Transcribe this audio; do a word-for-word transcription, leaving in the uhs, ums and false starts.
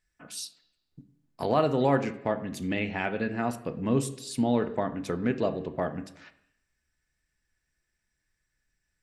A lot of the larger departments may have it in-house, but most smaller departments or mid-level departments